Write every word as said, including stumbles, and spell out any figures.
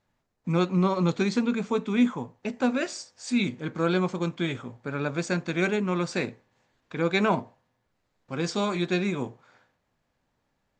No, no, no estoy diciendo que fue tu hijo. Esta vez sí, el problema fue con tu hijo, pero las veces anteriores no lo sé. Creo que no. Por eso yo te digo,